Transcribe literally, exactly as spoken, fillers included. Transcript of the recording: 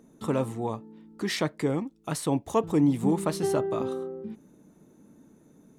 la voix, que chacun, à son propre niveau, fasse sa part.